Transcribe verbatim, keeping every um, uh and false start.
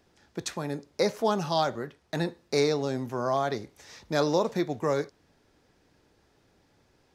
between an F one hybrid and an heirloom variety. Now, a lot of people grow